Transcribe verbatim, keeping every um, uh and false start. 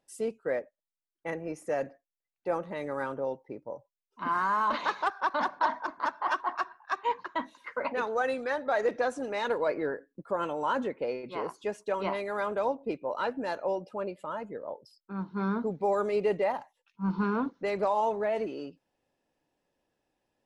secret. And he said, don't hang around old people. Ah. Great. Now, what he meant by that doesn't matter what your chronologic age yes. is, just don't yes. hang around old people. I've met old twenty-five-year-olds mm-hmm. who bore me to death. Mm-hmm. They've already